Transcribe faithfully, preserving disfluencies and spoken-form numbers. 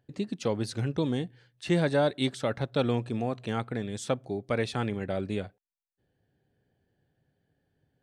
थी कि चौबीस घंटों में छः हजार एक सौ अठहत्तर लोगों की मौत के आंकड़े ने सबको परेशानी में डाल दिया।